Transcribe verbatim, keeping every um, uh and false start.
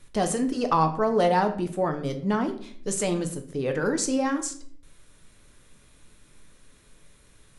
Doesn't the opera let out before midnight, the same as the theaters? He asked.